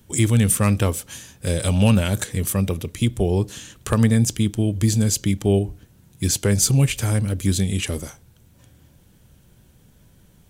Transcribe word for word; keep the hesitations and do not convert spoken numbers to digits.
even in front of uh, a monarch, in front of the people, prominent people, business people, you spend so much time abusing each other.